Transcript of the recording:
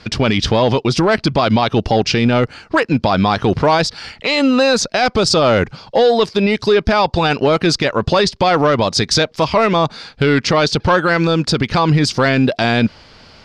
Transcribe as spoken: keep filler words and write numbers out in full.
For twenty twelve, it was directed by Michael Polcino, written by Michael Price. In this episode, all of the nuclear power plant workers get replaced by robots, except for Homer, who tries to program them to become his friend and